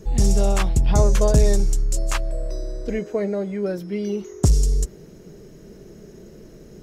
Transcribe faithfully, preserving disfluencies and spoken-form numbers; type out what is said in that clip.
And uh, power button, three point oh U S B.